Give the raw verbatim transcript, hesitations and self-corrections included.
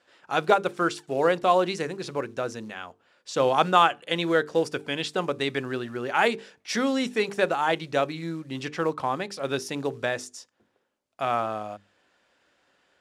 I've got the first four anthologies. I think there's about a dozen now. So I'm not anywhere close to finish them, but they've been really, really... I truly think that the I D W Ninja Turtle comics are the single best uh,